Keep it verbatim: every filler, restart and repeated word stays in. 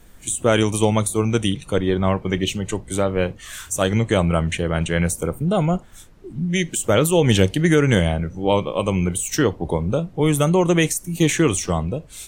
süper yıldız olmak zorunda değil. Kariyerini Avrupa'da geçirmek çok güzel ve saygınlık uyandıran bir şey bence Enes tarafında ama büyük bir süper yıldız olmayacak gibi görünüyor yani. Bu adamın da bir suçu yok bu konuda. O yüzden de orada bir eksiklik yaşıyoruz şu anda.